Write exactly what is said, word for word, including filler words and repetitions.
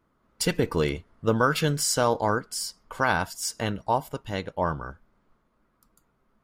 Typically, the merchants sell arts, crafts, and off-the-peg armor.